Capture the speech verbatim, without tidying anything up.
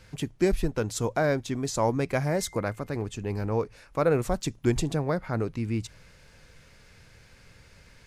trực tiếp trên tần số a em chín mươi sáu mê ga héc của Đài Phát thanh và Truyền hình Hà Nội và đang được phát trực tuyến trên trang web hanoitv.